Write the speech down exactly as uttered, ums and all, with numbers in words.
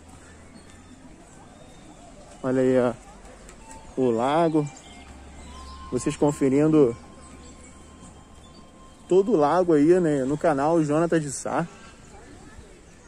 Olha aí, ó, o lago. Vocês conferindo todo o lago aí, né, no canal Jonatas de Sá.